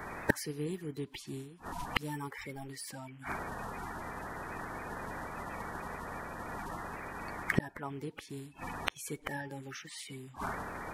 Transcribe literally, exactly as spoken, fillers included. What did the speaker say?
Percevez vos deux pieds bien ancrés dans le sol. La plante des pieds qui s'étale dans vos chaussures.